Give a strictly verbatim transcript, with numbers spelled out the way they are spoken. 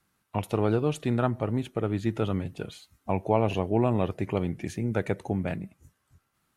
Els treballadors tindran permís per a visites a metges, el qual es regula en l'article vint-i-cinc d'aquest conveni.